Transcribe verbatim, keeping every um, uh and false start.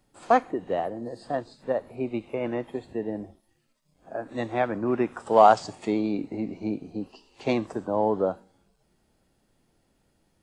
reflected that in the sense that he became interested in uh, in hermeneutic philosophy. He, he, he came to know the